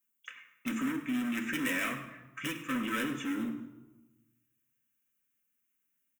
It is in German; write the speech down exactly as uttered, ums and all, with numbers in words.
Die Fluglinie Finnair fliegt von Joensuu